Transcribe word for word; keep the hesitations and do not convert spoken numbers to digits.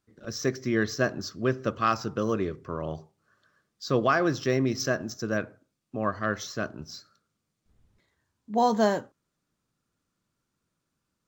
a sixty-year sentence with the possibility of parole. So why was Jamie sentenced to that more harsh sentence? Well, the